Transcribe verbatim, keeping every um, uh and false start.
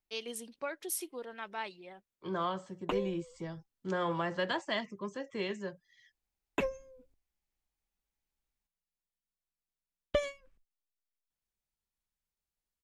Eles em Porto Seguro, na Bahia. Nossa, que delícia. Não, mas vai dar certo, com certeza.